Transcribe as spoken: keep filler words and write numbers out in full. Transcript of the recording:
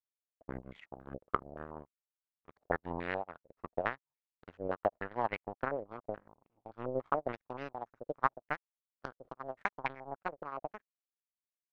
Oui, sur donc euh, trois binaires, et cetera. Et je m'apporterai avec mon temps, donc, euh, dans une mission pour m'exprimer dans la société grâce au temps. Et c'est vraiment ça qu'on va nous montrer avec la répétition.